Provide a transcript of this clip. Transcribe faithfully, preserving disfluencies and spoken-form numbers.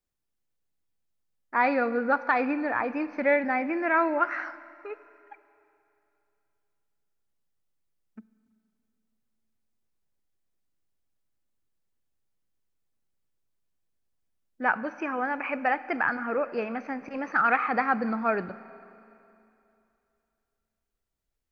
ايوه بالظبط، عايزين عايزين فريرنا، عايزين نروح. لا بصي، هو انا بحب ارتب، انا هروح يعني مثلا سي مثلا اروح دهب النهارده.